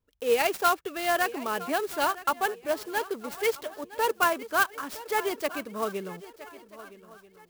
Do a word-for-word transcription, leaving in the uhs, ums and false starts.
AI सॉफ्टवेयरक माध्यमसँ अपन प्रश्नक विशिष्ट उत्तर पाबि कऽ आश्चर्यचकित भऽ गेलहुँ।